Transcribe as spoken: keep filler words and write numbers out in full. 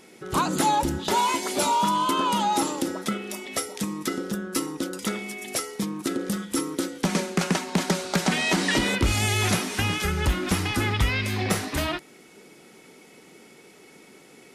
I said, shake